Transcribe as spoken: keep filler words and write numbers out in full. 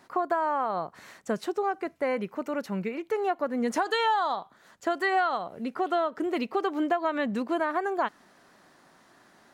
리코더. 저 초등학교 때 리코더로 전교 일 등이었거든요. 저도요! 저도요! 리코더, 근데 리코더 분다고 하면 누구나 하는 거